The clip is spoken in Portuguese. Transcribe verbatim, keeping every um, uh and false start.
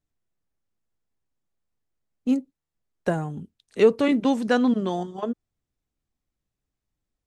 Então, eu estou em dúvida no nome.